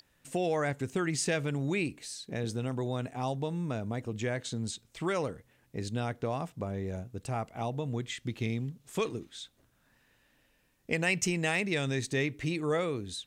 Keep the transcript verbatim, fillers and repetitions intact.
Four, after thirty-seven weeks as the number one album, uh, Michael Jackson's Thriller is knocked off by uh, the top album, which became Footloose. In nineteen ninety, on this day, Pete Rose